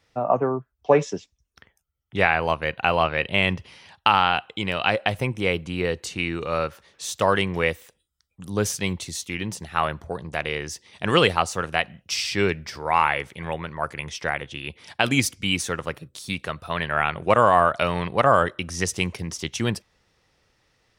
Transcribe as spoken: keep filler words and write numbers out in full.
uh, other places. Yeah, I love it. I love it. And, uh, you know, I, I think the idea too of starting with listening to students and how important that is, and really how sort of that should drive enrollment marketing strategy, at least be sort of like a key component around what are our own, what are our existing constituents